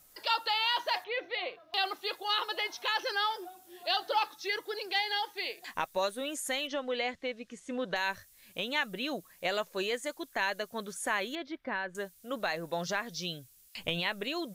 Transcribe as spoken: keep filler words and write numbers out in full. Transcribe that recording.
Eu tenho essa aqui, fi. Eu não fico com arma dentro de casa, não. Eu troco tiro com ninguém, não, fi. Após o incêndio, a mulher teve que se mudar. Em abril, ela foi executada quando saía de casa no bairro Bom Jardim. Em abril,